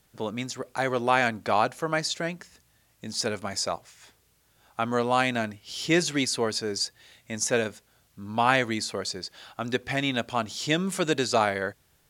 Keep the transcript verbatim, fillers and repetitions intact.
Well, it means I rely on God for my strength instead of myself. I'm relying on His resources instead of my resources. I'm depending upon Him for the desire